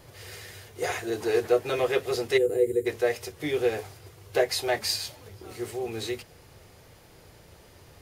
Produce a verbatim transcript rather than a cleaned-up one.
ja, dat, dat nummer representeert eigenlijk het echte pure Tex-Mex gevoel muziek.